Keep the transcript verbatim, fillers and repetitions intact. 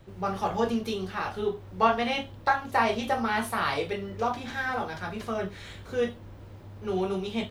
บอลขอโทษจริงๆค่ะคือบอลไม่ได้ตั้งใจที่จะมาสายเป็นรอบที่ห้าหรอกนะคะพี่เฟิร์นคือหนูหนูมีเหตุ